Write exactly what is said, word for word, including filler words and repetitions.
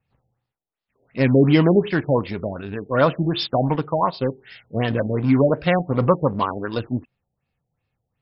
And maybe your minister told you about it, or else you just stumbled across it, and uh, maybe you read a pamphlet, a book of mine, or listened